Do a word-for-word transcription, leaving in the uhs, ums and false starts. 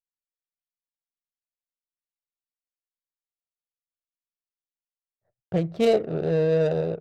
Peki, eee